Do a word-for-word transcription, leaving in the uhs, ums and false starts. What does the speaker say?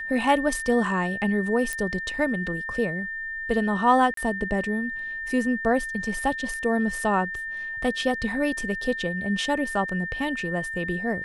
Her head was still high and her voice still determinedly clear, but in the hall outside the bedroom, Susan burst into such a storm of sobs that she had to hurry to the kitchen and shut herself in the pantry lest they be heard.